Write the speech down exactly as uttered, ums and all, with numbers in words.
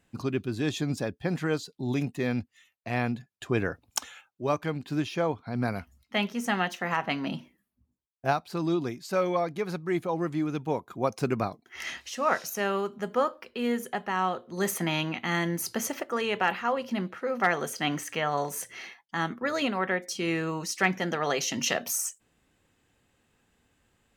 including positions at Pinterest, LinkedIn, and Twitter. Welcome to the show, Jimena. Thank you so much for having me. Absolutely. So uh, give us a brief overview of the book. What's it about? Sure. So the book is about listening, and specifically about how we can improve our listening skills, um, really in order to strengthen the relationships